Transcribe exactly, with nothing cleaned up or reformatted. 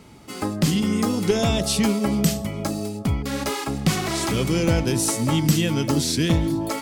и удачу, чтобы радость не мне на душе,